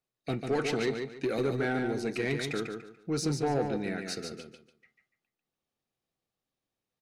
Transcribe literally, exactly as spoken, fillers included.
Unfortunately, the other man was a gangster who was involved in the accident.